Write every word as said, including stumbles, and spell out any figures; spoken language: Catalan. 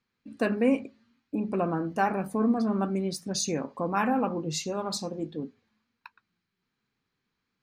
També implementà reformes en l'administració, com ara l'abolició de la servitud.